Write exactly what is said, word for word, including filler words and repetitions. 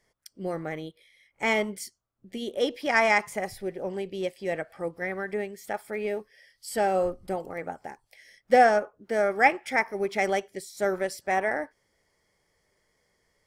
more money. And the A P I access would only be if you had a programmer doing stuff for you. So don't worry about that. The, the rank tracker, which I like the service better,